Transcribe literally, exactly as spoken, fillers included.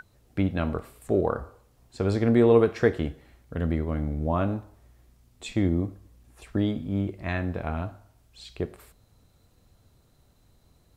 beat number four. So this is going to be a little bit tricky. We're going to be going one, two, three E and a, skip